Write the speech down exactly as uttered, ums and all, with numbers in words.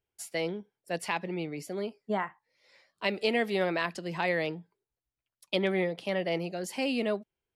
thing that's happened to me recently? Yeah. I'm interviewing, I'm actively hiring, interviewing a candidate, and he goes, hey, you know,